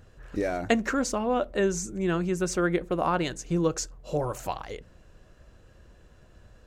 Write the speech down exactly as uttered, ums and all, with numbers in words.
Yeah. And Kurosawa is, you know, he's the surrogate for the audience. He looks horrified.